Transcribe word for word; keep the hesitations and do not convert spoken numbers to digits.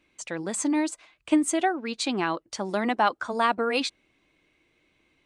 Listeners, consider reaching out to learn about collaboration.